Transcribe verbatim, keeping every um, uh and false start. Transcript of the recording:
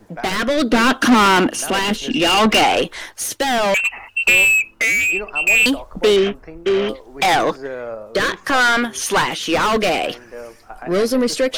Babbel.com slash y'all gay. Spell you know, I want to talk about something uh, which is uh, dot com slash y'all gay. Rules and restrictions.